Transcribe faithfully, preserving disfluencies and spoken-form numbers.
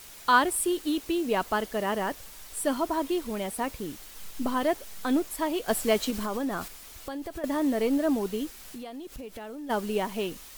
RCEP व्यापार करारात सहभागी होण्यासाठी भारत अनुत्साही असल्याची भावना पंतप्रधान नरेंद्र मोदी यांनी फेटाळून लावली आहे.